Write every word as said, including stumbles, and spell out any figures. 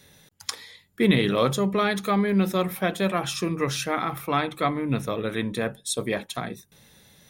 Bu'n aelod o Blaid Gomiwnyddol Ffederasiwn Rwsia a Phlaid Gomiwnyddol yr Undeb Sofietaidd.